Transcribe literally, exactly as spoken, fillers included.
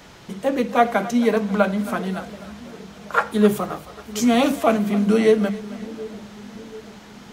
e be ta kati yere blani fanina ah il est fana tu es fan film doye même